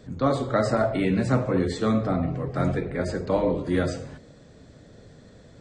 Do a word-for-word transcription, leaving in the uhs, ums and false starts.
en toda su casa y en esa proyección tan importante que hace todos los días